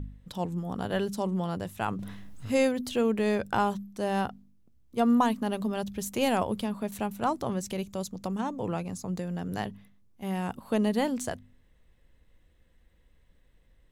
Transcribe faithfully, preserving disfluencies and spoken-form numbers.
tolv månader eller tolv månader fram. Hur tror du att eh, ja, marknaden kommer att prestera, och kanske framförallt om vi ska rikta oss mot de här bolagen som du nämner eh, generellt sett?